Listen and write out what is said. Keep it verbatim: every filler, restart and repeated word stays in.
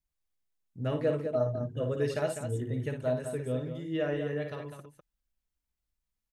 Não quero falar, então eu vou deixar assim. Ele tem que entrar nessa gangue e aí ele acaba.